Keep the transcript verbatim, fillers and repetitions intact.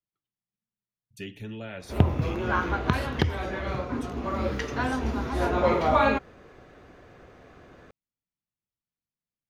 They can last.